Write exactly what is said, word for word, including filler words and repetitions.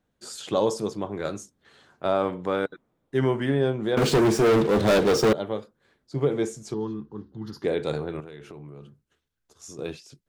das Schlauste, was du machen kannst. Äh, weil Immobilien wertständig sind und halt, dass halt einfach super Investitionen und gutes Geld da hin und her geschoben wird. Das ist echt